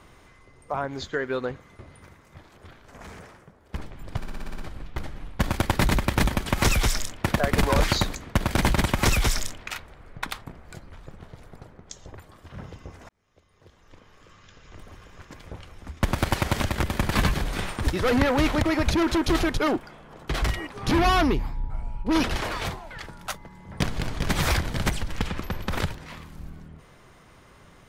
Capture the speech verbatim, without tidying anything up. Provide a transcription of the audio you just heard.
Behind this gray building. Tagged him once. He's right here, weak, weak, weak, weak, two, two, two, two, two! Two on me! Weak!